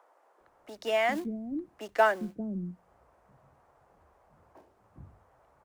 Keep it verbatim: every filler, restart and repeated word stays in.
began, begun.